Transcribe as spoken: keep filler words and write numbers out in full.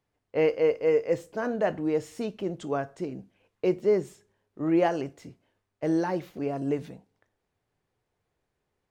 a, a, a standard we are seeking to attain. It is reality, a life we are living.